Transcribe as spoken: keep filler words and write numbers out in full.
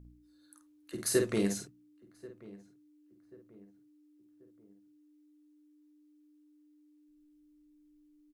O que, que você pensa? O que, que você pensa? O que, que você pensa? O que, que você pensa?